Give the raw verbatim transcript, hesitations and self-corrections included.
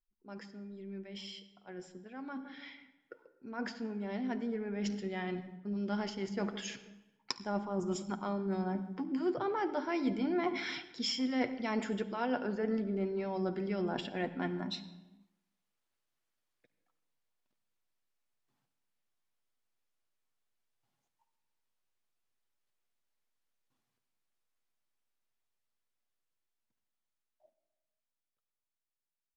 maksimum yirmi beş arasıdır ama maksimum yani hadi yirmi beştir yani. Bunun daha şeysi yoktur. Daha fazlasını almıyorlar. Bu, bu ama daha iyi değil mi? Kişiyle yani çocuklarla özel ilgileniyor olabiliyorlar öğretmenler.